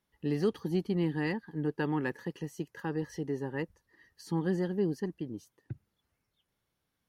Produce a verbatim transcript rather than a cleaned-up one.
Les autres itinéraires, notamment la très classique traversée des arêtes, sont réservés aux alpinistes.